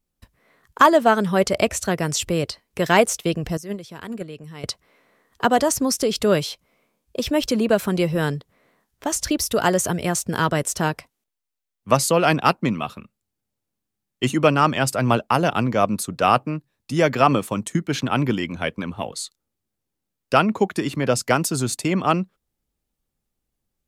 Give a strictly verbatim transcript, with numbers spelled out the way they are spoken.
Alle waren heute extra ganz spät, gereizt wegen persönlicher Angelegenheit. Aber das musste ich durch. Ich möchte lieber von dir hören. Was triebst du alles am ersten Arbeitstag? Was soll ein Admin machen? Ich übernahm erst einmal alle Angaben zu Daten, Diagramme von typischen Angelegenheiten im Haus. Dann guckte ich mir das ganze System an